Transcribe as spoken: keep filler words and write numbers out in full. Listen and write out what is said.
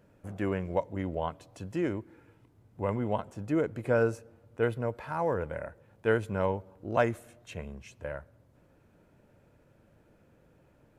doing what we want to do when we want to do it, because there's no power there. There's no life change there.